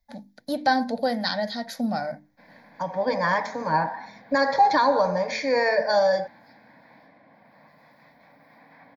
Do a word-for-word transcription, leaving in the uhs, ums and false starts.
不一般不会拿着它出门儿。啊，不会拿它出门儿。那通常我们是呃